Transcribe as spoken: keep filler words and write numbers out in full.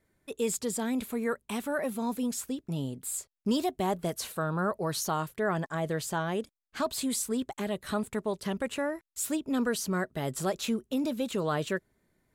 is designed for your ever-evolving sleep needs. Need a bed that's firmer or softer on either side? Helps you sleep at a comfortable temperature? Sleep Number smart beds let you individualize your